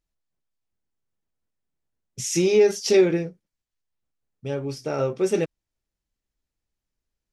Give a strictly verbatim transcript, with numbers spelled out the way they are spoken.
Sí, es chévere, me ha gustado. Pues el